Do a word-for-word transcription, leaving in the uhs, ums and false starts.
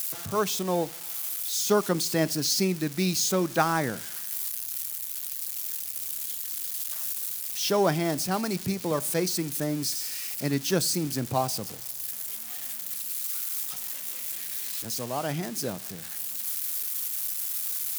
personal circumstances seem to be so dire. Show of hands, how many people are facing things and it just seems impossible? There's a lot of hands out there.